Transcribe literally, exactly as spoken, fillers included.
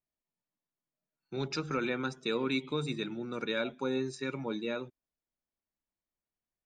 Muchos problemas teóricos y del mundo real pueden ser moldeados.